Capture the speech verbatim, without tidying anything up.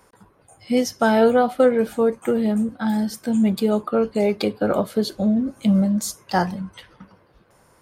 His biographer referred to him as the mediocre caretaker of his own immense talent.